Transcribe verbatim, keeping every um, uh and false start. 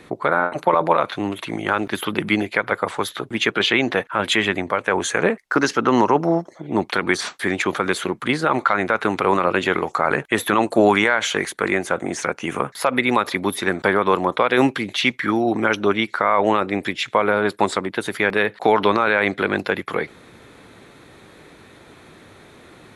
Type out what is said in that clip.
cu care am colaborat în ultimii ani destul de bine, chiar dacă a fost vicepreședinte al C E J din partea U S R. Cât despre domnul Robu, nu trebuie să fie niciun fel de surpriză. Am candidat împreună la alegeri locale. Este un om cu o uriașă experiență administrativă. Stabilim atribuțiile în perioada următoare. În principiu, mi-aș dori ca una din principalele responsabilități să fie de coordonare a implementării proiectului.